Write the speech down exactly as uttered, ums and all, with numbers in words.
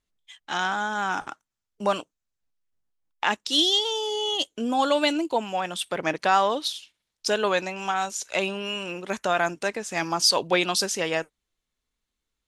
Ah, bueno, aquí no lo venden como en los supermercados, se lo venden más en un restaurante que se llama Subway, no sé si allá